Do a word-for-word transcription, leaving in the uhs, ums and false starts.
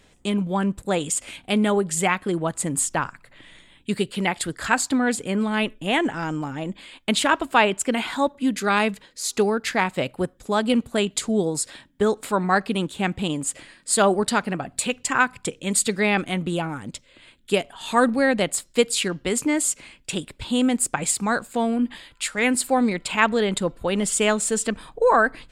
in one place and know exactly what's in stock. You could connect with customers inline and online. And Shopify, it's going to help you drive store traffic with plug-and-play tools built for marketing campaigns. So we're talking about TikTok to Instagram and beyond. Get hardware that fits your business, take payments by smartphone, transform your tablet into a point-of-sale system, or